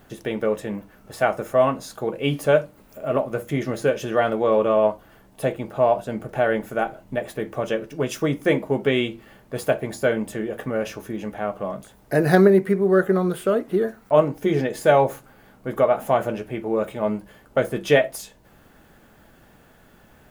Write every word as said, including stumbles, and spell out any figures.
which is being built in the south of France, called ITER. A lot of the fusion researchers around the world are taking part and preparing for that next big project, which we think will be the stepping stone to a commercial fusion power plant. And how many people working on the site here? On fusion itself, we've got about five hundred people working on both the jet